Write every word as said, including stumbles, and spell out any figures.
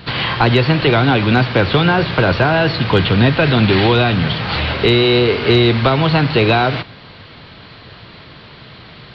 Ayer se entregaron a algunas personas frazadas y colchonetas donde hubo daños. Eh, eh, vamos a entregar